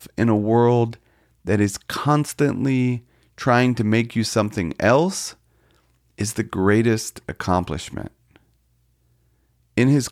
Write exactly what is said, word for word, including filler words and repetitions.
in a world that is constantly trying to make you something else is the greatest accomplishment. In his